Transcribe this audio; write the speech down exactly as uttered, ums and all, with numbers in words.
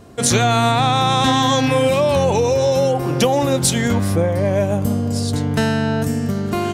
Time, oh, don't live too fast.